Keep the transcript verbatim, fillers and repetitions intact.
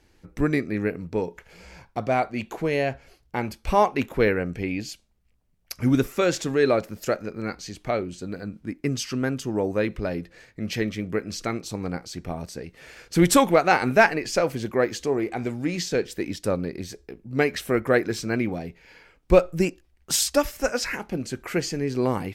brilliantly written book about the queer and partly queer M Ps who were the first to realise the threat that the Nazis posed and, and the instrumental role they played in changing Britain's stance on the Nazi Party. So we talk about that, and that in itself is a great story, and the research that he's done is makes for a great listen anyway. But the stuff that has happened to Chris in his life